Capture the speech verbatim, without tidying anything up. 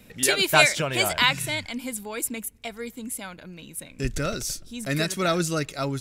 Yep. To be fair, Johnny his I. accent and his voice makes everything sound amazing. It does. He's and that's what I was like. I was